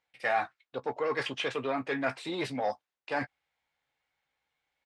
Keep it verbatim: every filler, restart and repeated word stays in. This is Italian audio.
Dopo quello che è successo durante il nazismo, che